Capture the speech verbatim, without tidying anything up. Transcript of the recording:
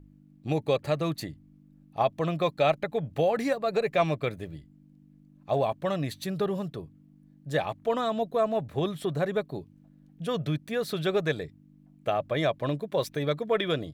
ମୁଁ କଥା ଦଉଚି, ଆପଣଙ୍କ କାର୍‌ଟାକୁ ବଢ଼ିଆ ବାଗରେ କାମ କରିଦେବି, ଆଉ ଆପଣ ନିଶ୍ଚିନ୍ତ ରୁହନ୍ତୁ ଯେ ଆପଣ ଆମକୁ ଆମ ଭୁଲ୍ ସୁଧାରିବାକୁ ଯୋଉ ଦ୍ୱିତୀୟ ସୁଯୋଗ ଦେଲେ, ତା' ପାଇଁ ଆପଣଙ୍କୁ ପସ୍ତେଇବାକୁ ପଡ଼ିବନି ।